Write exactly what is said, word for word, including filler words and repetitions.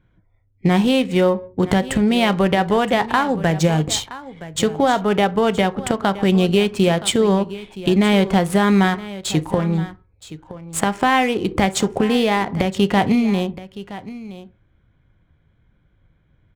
na hivyo utatumia bodaboda au bajaji. Chukua bodaboda kutoka kwenye geti ya chuo inayotazama jikoni. Safari itachukulia dakika nne.